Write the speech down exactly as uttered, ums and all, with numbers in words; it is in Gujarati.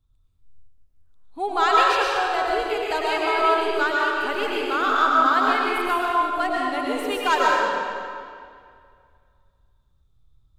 હું માની શકતો નથી કે તમે મારી દુકાનની ખરીદીમાં આ માન્ય ડિસ્કાઉન્ટ કૂપન નહીં સ્વીકારો.